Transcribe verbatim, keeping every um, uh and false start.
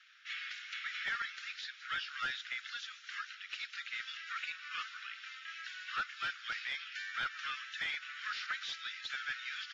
Repairing leaks in pressurized cable is important to keep the cable working properly. Hot lead piping, wraparound tape, or shrink sleeves have been used